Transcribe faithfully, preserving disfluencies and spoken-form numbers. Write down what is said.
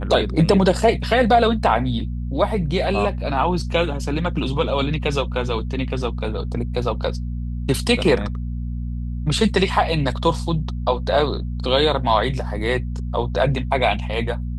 الواحد طيب كان انت يبدأ. متخيل، تخيل بقى لو انت عميل واحد جه قال اه. لك انا عاوز كذا، هسلمك الاسبوع الاولاني كذا وكذا، والتاني كذا وكذا، والتالت كذا وكذا، تفتكر تمام. مش انت ليك حق انك ترفض او تق- تغير مواعيد لحاجات او تقدم حاجه عن حاجه؟